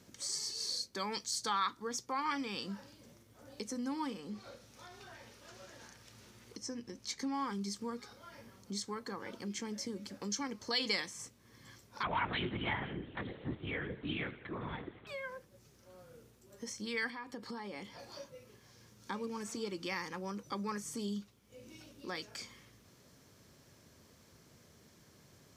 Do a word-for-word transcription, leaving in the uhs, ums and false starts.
Don't stop responding. It's annoying. It's a, come on, just work. Just work already. I'm trying to. I'm trying to play this. I want to play this again. Year, year, God. This year, I have to play it. I would want to see it again. I want. I want to see, like.